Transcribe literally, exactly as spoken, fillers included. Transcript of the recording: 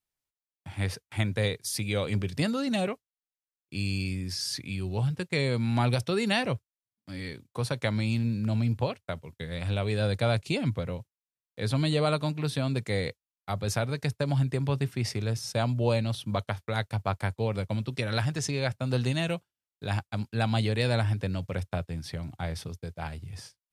gente siguió invirtiendo dinero y, y hubo gente que malgastó dinero. Eh, cosa que a mí no me importa porque es la vida de cada quien, pero eso me lleva a la conclusión de que a pesar de que estemos en tiempos difíciles, sean buenos, vacas flacas, vacas gordas, como tú quieras, la gente sigue gastando el dinero, la, la mayoría de la gente no presta atención a esos detalles.